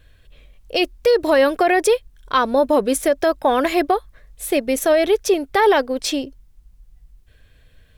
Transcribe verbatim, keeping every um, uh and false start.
ଏତେ ଭୟଙ୍କର ଯେ ଆମ ଭବିଷ୍ୟତ କ'ଣ ହେବ, ସେ ବିଷୟରେ ଚିନ୍ତା ଲାଗୁଛି।